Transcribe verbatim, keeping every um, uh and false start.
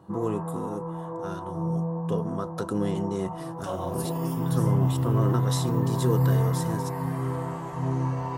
暴力、あの、と全く無縁で、あの、その人のなんか心理状態をセンス